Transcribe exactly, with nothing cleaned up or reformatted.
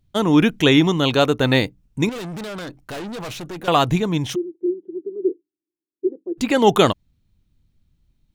ഞാൻ ഒരു ക്ലെയിമും നൽകാതെ തന്നെ നിങ്ങൾ എന്തിനാണ് കഴിഞ്ഞ വർഷത്തേക്കാൾ അധികം ഇൻഷുറൻസ് ക്ലെയിം ചുമത്തുന്നത്? എന്നെ പറ്റിക്കാൻ നോക്കാണോ?